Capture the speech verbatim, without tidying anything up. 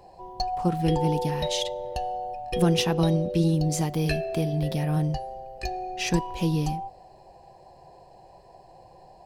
پر ولوله گشت. وان شبان بیم زده دلنگران، شد پی